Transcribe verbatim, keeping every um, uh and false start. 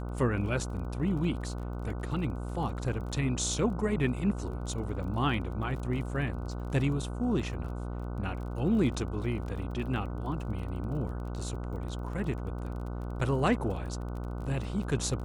For in less than three weeks, the cunning fox had obtained so great an influence over the mind of my three friends that he was foolish enough not only to believe that he did not want me any more to support his credit with them, but likewise that he could support